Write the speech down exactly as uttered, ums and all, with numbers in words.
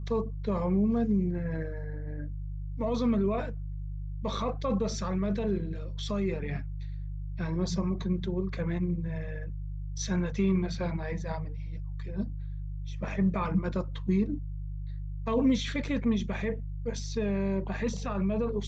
بخطط عموما، آه، معظم الوقت بخطط بس على المدى القصير يعني. يعني مثلا ممكن تقول كمان آه، سنتين مثلا عايز أعمل إيه أو كده. مش بحب على المدى الطويل، أو مش فكرة مش بحب، بس آه، بحس على المدى القصير